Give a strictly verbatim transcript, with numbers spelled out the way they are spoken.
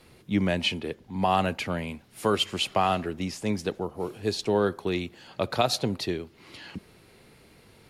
You mentioned it, monitoring, first responder, these things that we're historically accustomed to.